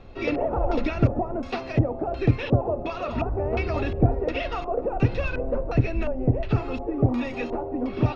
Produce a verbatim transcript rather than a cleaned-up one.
Got up on the fuck at your cousin. I'm a baller blocker, ain't no discussion. I'm gonna try to cut it just like an onion. I don't see you niggas, I see you block.